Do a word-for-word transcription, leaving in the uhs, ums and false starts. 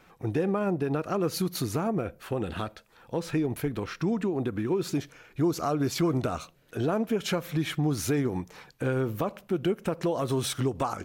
Und der Mann, der das alles so zusammengefunden hat, aus hier umfängt das Studio und der begrüßt nicht Jos Alves jeden Tag. Landwirtschaftliches Museum, äh, was bedeutet das also global?